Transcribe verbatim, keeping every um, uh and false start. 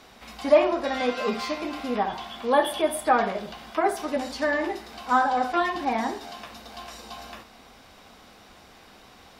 Today we're going to make a chicken pita. Let's get started. First we're going to turn on our frying pan.